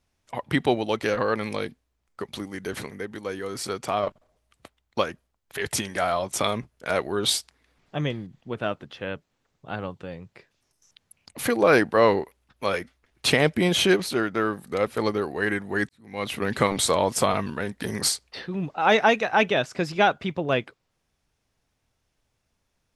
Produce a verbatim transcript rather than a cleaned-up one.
people would look at Harden like completely differently. They'd be like, "Yo, this is a top like fifteen guy all the time at worst." I mean, without the chip, I don't think. I feel like, bro, like championships, they're they're I feel like they're weighted way too much when it comes to all time rankings. Too, I, I, gue- I guess because you got people like